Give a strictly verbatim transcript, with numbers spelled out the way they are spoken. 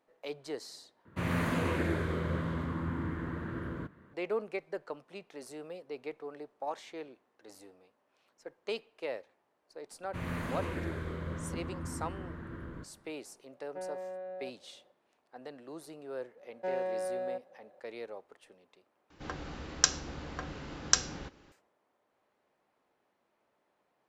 edges. They don't get the complete resume, they get only partial resume. So, take care. So, it is not worth saving some space in terms of page and then losing your entire resume and career opportunity.